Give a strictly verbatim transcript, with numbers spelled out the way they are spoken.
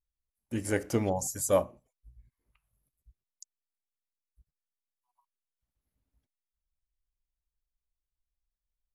Exactement, c'est ça.